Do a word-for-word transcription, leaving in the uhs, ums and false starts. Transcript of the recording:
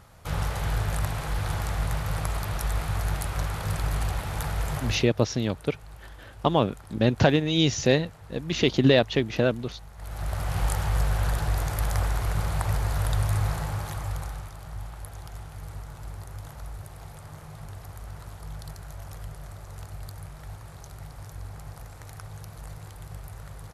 Bir şey yapasın yoktur. Ama mentalin iyiyse bir şekilde yapacak bir şeyler bulursun.